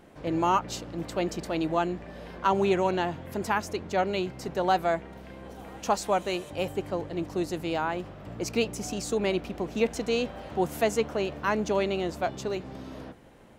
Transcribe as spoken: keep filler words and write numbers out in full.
in March in twenty twenty-one, and we are on a fantastic journey to deliver trustworthy, ethical and inclusive A I. It's great to see so many people here today, both physically and joining us virtually.